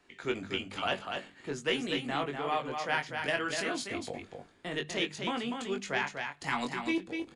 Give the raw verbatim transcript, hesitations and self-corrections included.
couldn't be cut because they need now to go out and attract better salespeople. And it takes money to attract talented people.